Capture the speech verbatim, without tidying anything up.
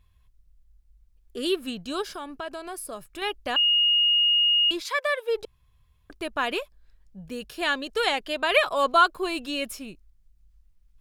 এই ভিডিও সম্পাদনা সফ্টওয়্যারটা পেশাদার ভিডিও তৈরি করতে পারে দেখে আমি তো একেবারে অবাক হয়ে গিয়েছি!